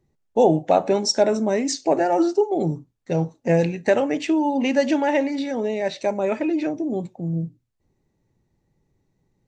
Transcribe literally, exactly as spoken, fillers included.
Pô, o Papa é um dos caras mais poderosos do mundo. Então, é literalmente o líder de uma religião, né? Acho que é a maior religião do mundo. Com...